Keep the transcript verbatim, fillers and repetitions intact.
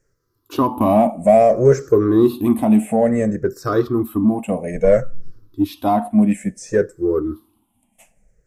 Chopper war ursprünglich in Kalifornien die Bezeichnung für Motorräder, die stark modifiziert wurden.